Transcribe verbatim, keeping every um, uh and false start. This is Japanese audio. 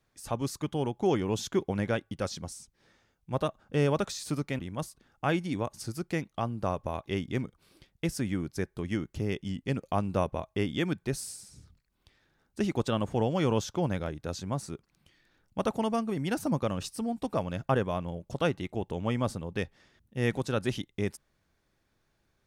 サブスク登録をよろしくお願いいたします。また、えー、私、鈴賢と言います。アイディー は鈴賢アンダーバー エーエム、エスユーゼットユーケーイーエヌ アンダーバー エーエム です。ぜひこちらのフォローもよろしくお願いいたします。またこの番組、皆様からの質問とかもね、あればあの答えていこうと思いますので、えー、こちらぜひ、えー